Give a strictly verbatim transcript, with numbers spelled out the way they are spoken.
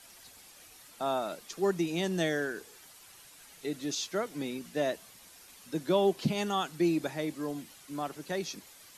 uh, toward the end there, it just struck me that the goal cannot be behavioral modification.